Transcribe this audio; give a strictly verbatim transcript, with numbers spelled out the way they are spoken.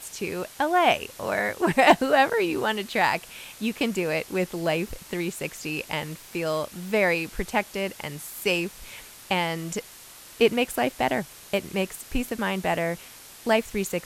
tickets to L A or whoever you want to track, you can do it with Life three sixty and feel very protected and safe. And it makes life better. It makes peace of mind better. Life three sixty